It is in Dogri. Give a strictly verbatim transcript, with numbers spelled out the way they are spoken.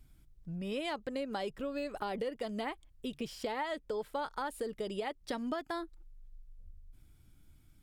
में अपने माइक्रोवेव आर्डर कन्नै इक शैल तोह्फा हासल करियै चंभत आं।